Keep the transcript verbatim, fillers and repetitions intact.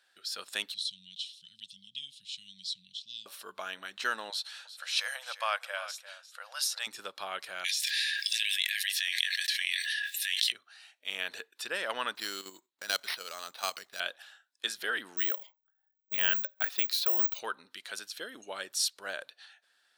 So thank you so much for everything you do, for showing me so much love, for buying my journals, for sharing the podcast, for listening to the podcast, literally everything in between. Thank you. And today I want to do an episode on a topic that is very real and I think so important because it's very widespread.